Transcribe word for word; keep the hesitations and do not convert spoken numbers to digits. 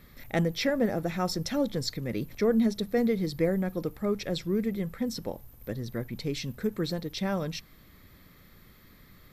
And the chairman of the House Intelligence Committee, Jordan has defended his bare-knuckled approach as rooted in principle, but his reputation could present a challenge.